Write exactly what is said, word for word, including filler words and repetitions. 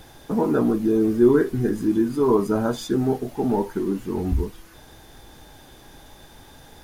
aho na mugenzi we Ntezirizoza Hashim ukomoka i Bujumbura.